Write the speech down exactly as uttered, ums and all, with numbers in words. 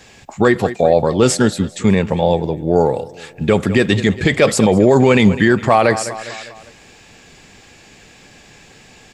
Grateful for all of our listeners who tune in from all over the world. And don't forget that you can pick up some award-winning beer products